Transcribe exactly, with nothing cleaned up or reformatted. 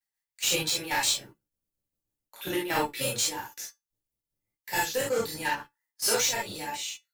księciem Jasiem, który miał pięć lat. Każdego dnia Zosia i Jaś